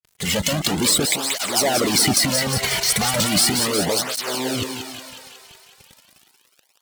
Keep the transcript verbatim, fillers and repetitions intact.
že tento vysvetlí a vyzáverí Sicilén z tváří synov Božích.